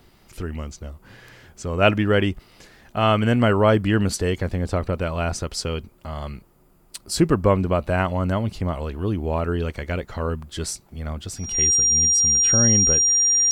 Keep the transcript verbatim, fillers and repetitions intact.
three months now. So that'll be ready. Um, and then my rye beer mistake, I think I talked about that last episode. Um, super bummed about that one. That one came out like really watery. Like I got it carb just, you know, just in case like you need some maturing, but